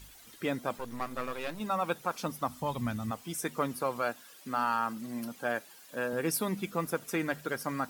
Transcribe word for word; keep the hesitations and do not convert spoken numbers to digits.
wpięta pod Mandalorianina, nawet patrząc na formę, na napisy końcowe, na te rysunki koncepcyjne, które są na